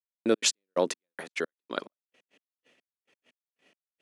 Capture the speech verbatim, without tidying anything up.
another standard altogether has directed my life.